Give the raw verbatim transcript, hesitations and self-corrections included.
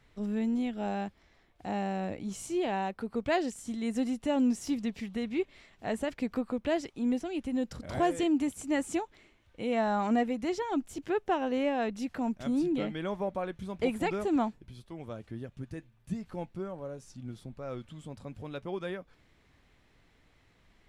venir euh, euh, ici à Coco Plage. Si les auditeurs nous suivent depuis le début, euh, savent que Coco Plage, il me semble, était notre ouais. troisième destination. Et euh, on avait déjà un petit peu parlé euh, du camping. Un petit peu, mais là on va en parler plus en profondeur. Exactement. Et puis surtout on va accueillir peut-être des campeurs, voilà, s'ils ne sont pas euh, tous en train de prendre l'apéro d'ailleurs.